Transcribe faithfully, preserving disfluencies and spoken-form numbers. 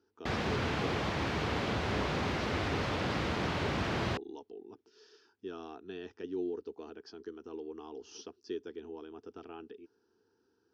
lopulla. Ja ne ehkä juurtu kahdeksankymmentäluvun alussa, siitäkin huolimatta tätä Rand